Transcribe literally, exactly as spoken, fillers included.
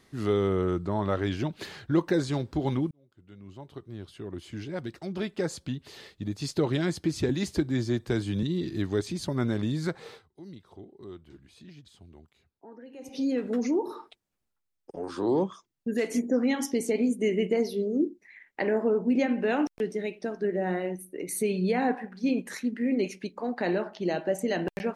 euh, dans la région. L'occasion pour nous donc, de nous entretenir sur le sujet avec André Caspi. Il est historien et spécialiste des États-Unis et voici son analyse au micro euh, de Lucie Gilson. Donc. André Caspi, bonjour. Bonjour. Vous êtes historien spécialiste des États-Unis. Alors, William Burns, le directeur de la C I A, a publié une tribune expliquant qu'alors qu'il a passé la majeure